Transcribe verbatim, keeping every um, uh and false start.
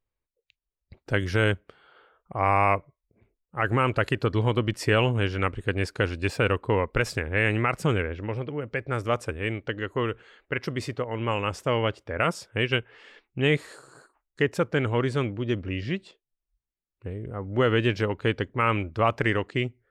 Takže a ak mám takýto dlhodobý cieľ, hej, že napríklad dneska, že desať rokov a presne, hej, ani Marcel nevie, že možno to bude pätnásť dvadsať, hej, no tak ako, prečo by si to on mal nastavovať teraz, hej, že nech, keď sa ten horizont bude blížiť, hej, a bude vedieť, že OK, tak mám dva tri roky